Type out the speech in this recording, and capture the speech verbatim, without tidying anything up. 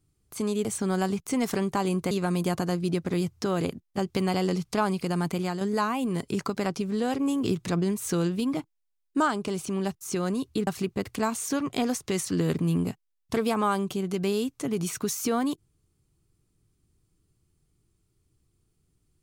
Le lezioni sono la lezione frontale interattiva mediata dal videoproiettore, dal pennarello elettronico e da materiale online, il cooperative learning, il problem solving, ma anche le simulazioni, il flipped classroom e lo space learning. Troviamo anche il debate, le discussioni